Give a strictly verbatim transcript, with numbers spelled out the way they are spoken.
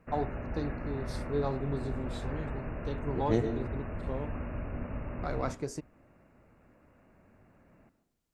algo que tem que sofrer algumas evoluções, né? Tecnológicas, uhum. e não só. Ah, eu acho que assim